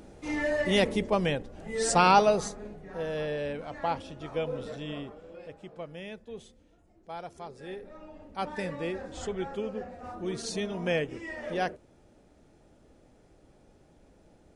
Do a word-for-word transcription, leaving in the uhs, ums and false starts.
em equipamento. Salas, é, a parte, digamos, de equipamentos para fazer, atender, sobretudo, o ensino médio. E a